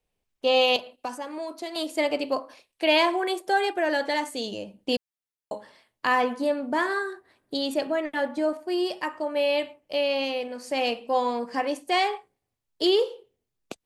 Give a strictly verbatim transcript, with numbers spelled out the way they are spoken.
Que pasa mucho en Instagram, que tipo, creas una historia pero la otra la sigue. Alguien va y dice, bueno, yo fui a comer, eh, no sé, con Harry Styles y